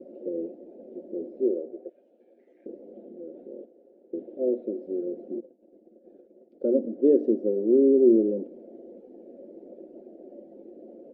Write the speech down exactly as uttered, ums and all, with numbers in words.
Okay, equals zero because therefore it's also zero here. So I think this is a really, really important.